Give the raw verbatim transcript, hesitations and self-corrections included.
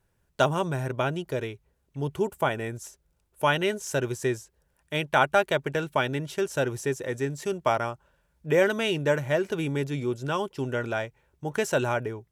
तव्हां महिरबानी करे मुथूट फाइनेंस, फाइनेंस सर्विसेज़ ऐं टाटा कैपिटल फाइनेंशियल सर्विसेज़ एजेंसियुनि पारां ॾियण में ईंदड़ हेल्थ वीमे जूं योजनाऊं चूंडण लाइ मूंखे सलाह ॾियो।